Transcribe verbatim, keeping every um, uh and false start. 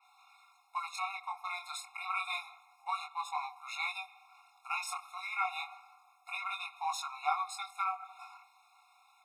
Povećanje konkurentnosti privrede, bolje poslovno okruženje, restrukturiranje privrede, posebno javnog sektora,